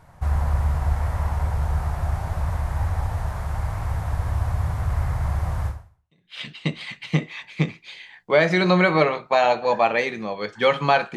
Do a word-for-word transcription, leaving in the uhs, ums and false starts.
Voy a decir un nombre para, para, como para reírnos, pues. George Martin.